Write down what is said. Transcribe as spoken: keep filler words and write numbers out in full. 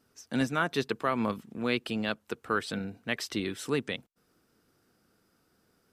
And it's not just a problem of waking up the person next to you sleeping.